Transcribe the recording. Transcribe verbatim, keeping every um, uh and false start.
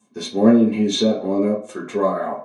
This morning he sent one up for trial.